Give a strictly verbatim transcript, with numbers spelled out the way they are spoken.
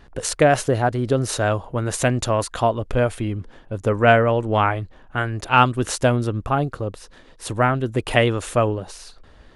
but scarcely had he done so when the centaurs caught the perfume of the rare old wine, and, armed with stones and pine clubs, surrounded the cave of Pholus.